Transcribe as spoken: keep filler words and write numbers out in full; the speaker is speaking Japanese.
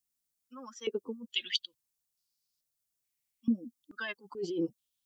の性格を持ってる人も外国人